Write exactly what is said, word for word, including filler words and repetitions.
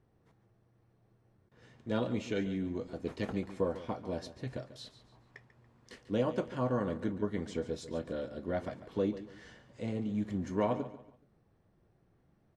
Now let me show you uh, the technique for hot glass pickups. Lay out the powder on a good working surface like a, a graphite plate, and you can draw the